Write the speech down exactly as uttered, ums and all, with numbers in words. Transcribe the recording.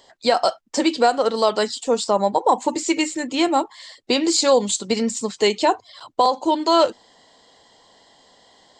Ya a- tabii ki ben de arılardan hiç hoşlanmam ama fobi seviyesini diyemem. Benim de şey olmuştu birinci sınıftayken. Balkonda